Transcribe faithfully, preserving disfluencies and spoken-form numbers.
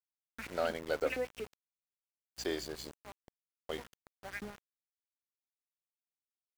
No, en Inglaterra. Sí, sí, sí. Muy